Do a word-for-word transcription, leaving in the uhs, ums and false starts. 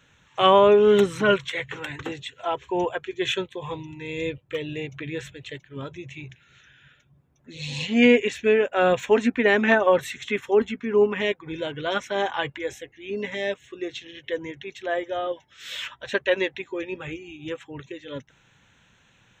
और result check करवाएं। आपको एप्लीकेशन तो हमने पहले पीडीएस में चेक करवा दी थी। ये इसमें फोर जी बी रैम है और sixty four G B ROM है, गोरिल्ला ग्लास है, आई पी एस स्क्रीन है, full H D ten eighty चलाएगा। अच्छा टेन एटी कोई नहीं भाई, ये फोर के चलाता है।